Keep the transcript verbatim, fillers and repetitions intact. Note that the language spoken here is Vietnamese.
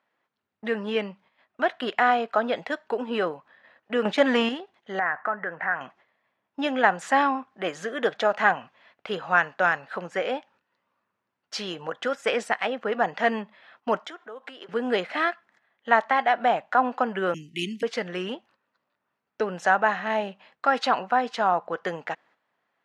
Đương nhiên, bất kỳ ai có nhận thức cũng hiểu, đường chân lý là con đường thẳng. Nhưng làm sao để giữ được cho thẳng thì hoàn toàn không dễ. Chỉ một chút dễ dãi với bản thân, một chút đố kỵ với người khác là ta đã bẻ cong con đường đến với chân lý. Tôn giáo ba mươi hai coi trọng vai trò của từng cá